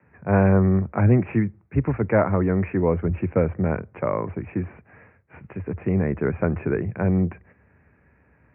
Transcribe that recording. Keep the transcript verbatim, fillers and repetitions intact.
Um, I think she people forget how young she was when she first met Charles. She's just a teenager, essentially. And